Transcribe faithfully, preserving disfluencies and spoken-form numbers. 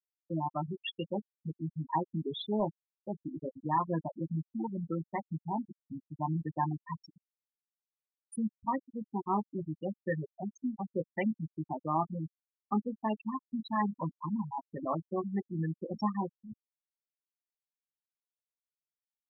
Ja, aber hübsch gedeckt mit diesem alten Geschirr, das sie über die Jahre bei ihren Touren durch Second-Hand-Läden zusammengesammelt hatte. Sie freute sich darauf, ihre Gäste mit Essen und Getränken zu versorgen und sich bei Kerzenschein und Ananasbeleuchtung mit ihnen zu unterhalten.